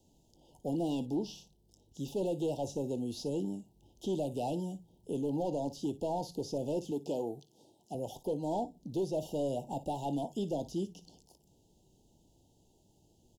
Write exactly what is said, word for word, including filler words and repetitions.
On a un Bush qui fait la guerre à Saddam Hussein, qui la gagne, et le monde entier pense que ça va être le chaos. Alors comment deux affaires apparemment identiques